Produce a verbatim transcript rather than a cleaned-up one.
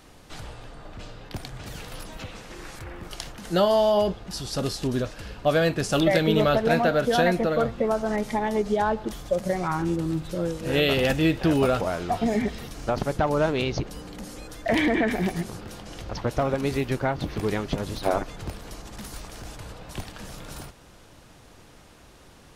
No, sono stato stupido. Ovviamente salute eh, minima al trenta per cento. Che forse vado nel canale di altri, sto tremando, non so. Eh, addirittura. Eh, L'aspettavo da mesi. Aspettavo da mesi di giocarci, figuriamoci la giocare.